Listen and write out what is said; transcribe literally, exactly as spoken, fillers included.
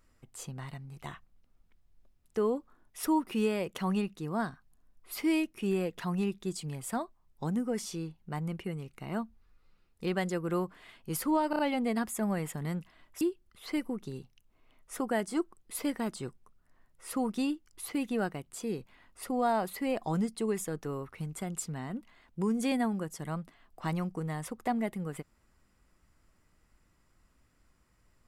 같이 말합니다. 또 소 귀의 경읽기와 쇠 귀의 경읽기 중에서 어느 것이 맞는 표현일까요? 일반적으로 소와 관련된 합성어에서는 쇠고기, 소가죽, 쇠가죽, 소기, 쇠기와 같이 소와 쇠 어느 쪽을 써도 괜찮지만 문제에 나온 것처럼 관용구나 속담 같은 것에